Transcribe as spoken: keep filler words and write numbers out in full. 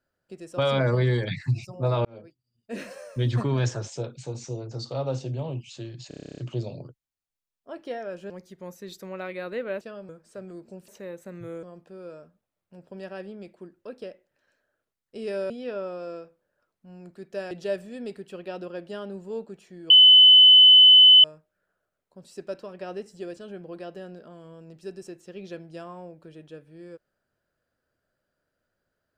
Qui était Ouais, sorti en ouais, France, oui, oui. Oui. ils Non, ont, non, heu, ouais. oui. Mais du coup, ouais, ça, ça, ça, se ça se regarde assez bien et puis c'est c'est plaisant, ouais. OK, bah, je moi qui pensais justement la regarder, bah, tiens, me ça me conf ça ça me un peu, heu, mon premier avis, mais cool. OK. Et heu, oui, heu, mmh, que tu as déjà vu, mais que tu regarderais bien à nouveau, que tu quand tu sais pas toi regarder, tu dis: «Ah bah tiens, je vais me regarder un un épisode de cette série que j'aime bien ou que j'ai déjà vu».